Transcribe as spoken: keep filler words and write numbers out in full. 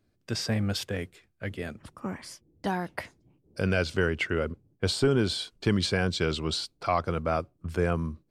the same mistake again. Of course. Dark. And that's very true. I mean, as soon as Timmy Sanchez was talking about them